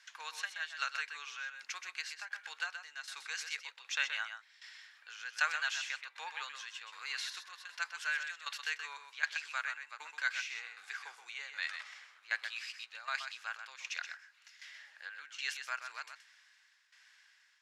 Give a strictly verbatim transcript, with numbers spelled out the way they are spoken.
Ciężko oceniać, dlatego że człowiek jest tak podatny na sugestie otoczenia, że cały nasz światopogląd życiowy jest w stu procentach uzależniony od tego, w jakich warunkach się wychowujemy, w jakich ideałach i wartościach. Ludzi jest bardzo łatwo